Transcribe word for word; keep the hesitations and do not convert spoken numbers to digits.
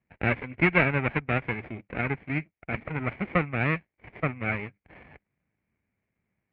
عشان كده انا بحب عسل اسود، عارف ليه؟ عشان اللي حصل معاه حصل معايا.